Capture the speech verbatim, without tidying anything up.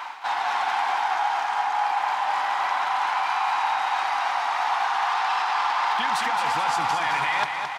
Duke's got his lesson plan in hand.